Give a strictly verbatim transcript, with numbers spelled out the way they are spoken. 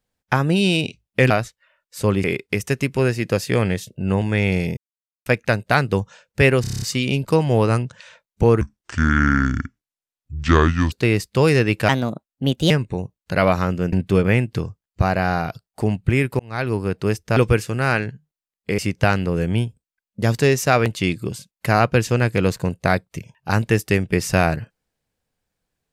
A mí, este tipo de situaciones no me afectan tanto, pero sí incomodan porque ya yo te estoy dedicando mi tiempo trabajando en tu evento para cumplir con algo que tú estás, lo personal, necesitando de mí. Ya ustedes saben, chicos, cada persona que los contacte antes de empezar